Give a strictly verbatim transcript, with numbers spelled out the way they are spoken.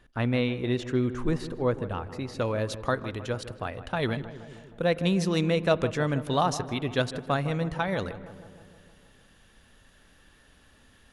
I may, it is true, twist orthodoxy so as partly to justify a tyrant, but I can easily make up a German philosophy to justify him entirely.